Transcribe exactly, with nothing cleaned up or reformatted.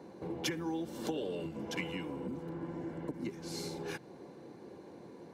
General form to you? Yes.